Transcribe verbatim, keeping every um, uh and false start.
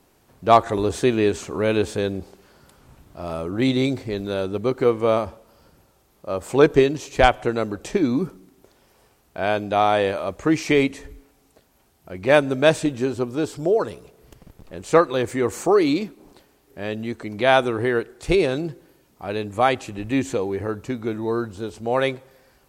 Doctor Lucilius read us in uh, reading in the, the book of uh, uh, Philippians, chapter number two, and I appreciate again the messages of this morning. And certainly if you're free and you can gather here at ten, I'd invite you to do so. We heard two good words this morning.